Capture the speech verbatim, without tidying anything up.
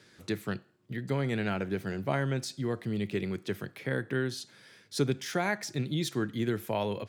different, you're going in and out of different environments. You are communicating with different characters. So the tracks in Eastward either follow a